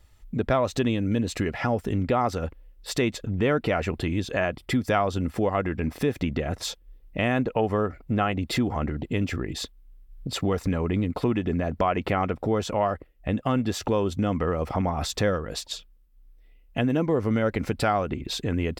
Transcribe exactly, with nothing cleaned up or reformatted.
The Palestinian Ministry of Health in Gaza states their casualties at two thousand four hundred fifty deaths and over nine thousand two hundred injuries. It's worth noting, included in that body count, of course, are an undisclosed number of Hamas terrorists. And the number of American fatalities in the